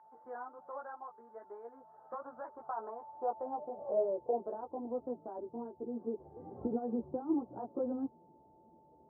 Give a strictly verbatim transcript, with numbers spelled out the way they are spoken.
toda a mobília dele, todos os equipamentos que eu tenho que é, comprar, como vocês sabem, com a crise que nós estamos, as coisas não